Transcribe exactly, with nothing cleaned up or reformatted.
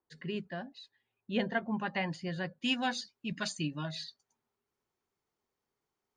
escrites i entre competències actives i passives.